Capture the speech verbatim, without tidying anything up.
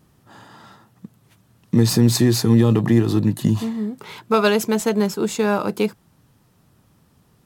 myslím si, že jsem udělal dobrý rozhodnutí. Mm-hmm. Bavili jsme se dnes už o těch